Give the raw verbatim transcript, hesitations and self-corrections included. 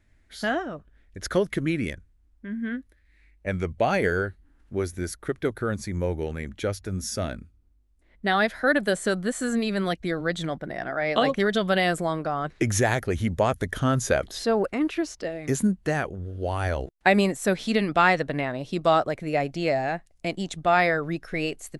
Oh. It's called Comedian. Mm-hmm. And the buyer was this cryptocurrency mogul named Justin Sun. Now, I've heard of this, so this isn't even like the original banana, right? Oh. Like, the original banana is long gone. Exactly. He bought the concept. So interesting. Isn't that wild? I mean, so he didn't buy the banana. He bought, like, the idea, and each buyer recreates the